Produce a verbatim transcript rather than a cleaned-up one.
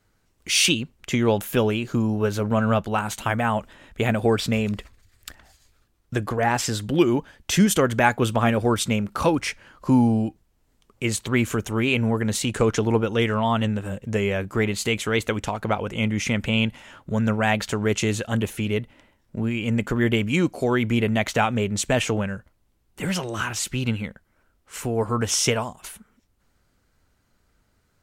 She, two-year-old filly, who was a runner-up last time out behind a horse named The Grass is Blue. Two starts back was behind a horse named Coach, who is three for three, and we're going to see Coach a little bit later on in the the uh, graded stakes race that we talk about with Andrew Champagne. Won the Rags to Riches, undefeated. We in the career debut, Corey beat a Next Out Maiden Special winner. There's a lot of speed in here for her to sit off.